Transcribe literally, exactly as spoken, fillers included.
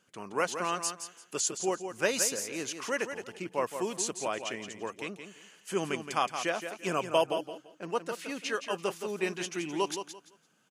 On restaurants, the support they say is critical to keep our food supply chains working, filming Top Chef in a bubble, and what the future of the food industry looks like.